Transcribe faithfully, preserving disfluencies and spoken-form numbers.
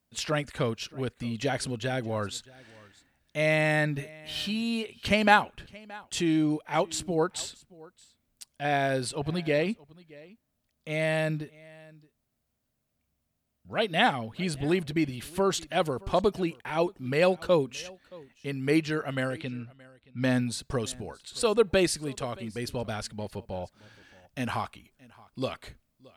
strength coach with the Jacksonville Jaguars. And he came out to Outsports as openly gay. And right now, he's believed to be the first ever publicly out male coach in major American men's pro sports. So they're basically talking baseball, basketball, football, and hockey. Look,